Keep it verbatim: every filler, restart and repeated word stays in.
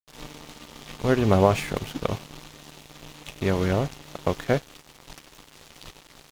Where did my mushrooms go? Here we are. Okay.